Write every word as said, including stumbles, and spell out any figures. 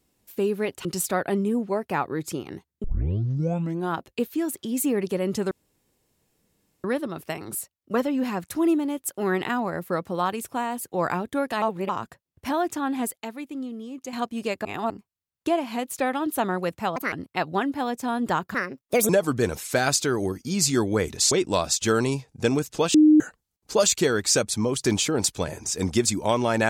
favorite time to start a new workout routine. Warming up, it feels easier to get into the rhythm of things. Whether you have twenty minutes or an hour for a Pilates class or outdoor guided walk, Peloton has everything you need to help you get going. Get a head start on summer with Peloton at one peloton dot com. There's never been a faster or easier way to weight loss journey than with PlushCare. PlushCare accepts most insurance plans and gives you online